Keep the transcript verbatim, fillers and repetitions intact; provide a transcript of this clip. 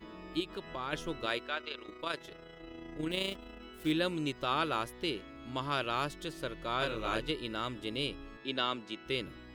इक पार्श्व गायिका दे रूपा च, उ'नें फिल्म निताल आस्तै महाराश्ट्र सरकार राज्य इनाम जनेह् इनाम जित्ते न।